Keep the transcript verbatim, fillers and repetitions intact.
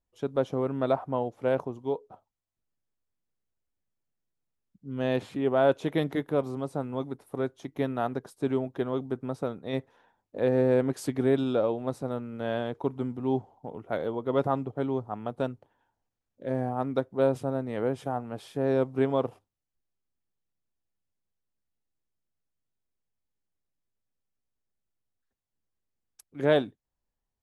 سندوتشات بقى شاورما لحمة وفراخ وسجق. ماشي، يبقى تشيكن كيكرز مثلا، وجبة فرايد تشيكن. عندك ستيريو ممكن وجبة مثلا ايه، آه ميكس جريل، او مثلا آه كوردون بلو. والح- الوجبات عنده حلوة عامة. آه عندك بقى مثلا يا باشا على المشاية بريمر. غالي.